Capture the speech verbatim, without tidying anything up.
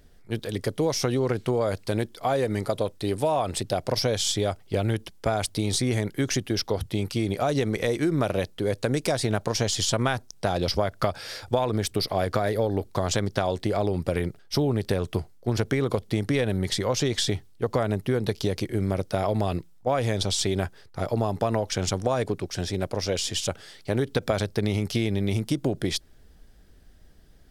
Nyt, eli tuossa on juuri tuo, että nyt aiemmin katsottiin vaan sitä prosessia ja nyt päästiin siihen yksityiskohtiin kiinni. Aiemmin ei ymmärretty, että mikä siinä prosessissa mättää, jos vaikka valmistusaika ei ollutkaan se, mitä oltiin alun perin suunniteltu. Kun se pilkottiin pienemmiksi osiksi, jokainen työntekijäkin ymmärtää oman vaiheensa siinä tai oman panoksensa vaikutuksen siinä prosessissa. Ja nyt te pääsette niihin kiinni, niihin kipupisteisiin.